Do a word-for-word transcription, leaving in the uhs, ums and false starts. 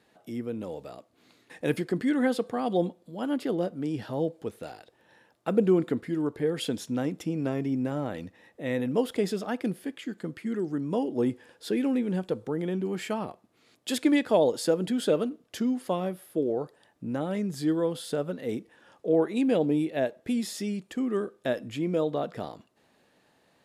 even know about. And if your computer has a problem, why don't you let me help with that? I've been doing computer repair since nineteen ninety-nine, and in most cases, I can fix your computer remotely so you don't even have to bring it into a shop. Just give me a call at seven two seven, two five four, nine zero seven eight or email me at p c tutor at gmail dot com.